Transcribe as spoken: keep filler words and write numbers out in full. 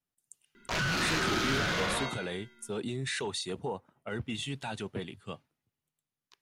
身处伊朗的苏克雷则因受胁迫而必须搭救贝里克。